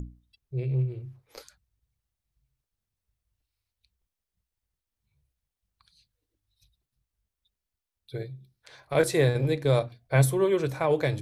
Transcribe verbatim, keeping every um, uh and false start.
嗯嗯嗯。对，而且那个反正苏州就是它，我感觉